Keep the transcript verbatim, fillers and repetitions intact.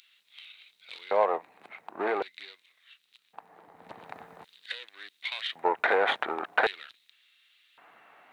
We ought to really give every possible test to Taylor.